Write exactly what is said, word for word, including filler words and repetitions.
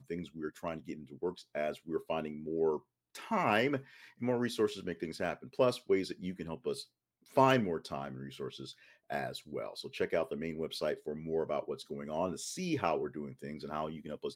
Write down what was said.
things we're trying to get into works as we're finding more time and more resources to make things happen, plus ways that you can help us find more time and resources as well. So check out the main website for more about what's going on, to see how we're doing things and how you can help us